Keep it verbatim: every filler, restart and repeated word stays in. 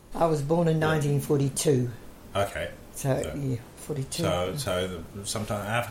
I was born in nineteen forty-two. Okay. So, so yeah, forty-two. So, so the, sometime after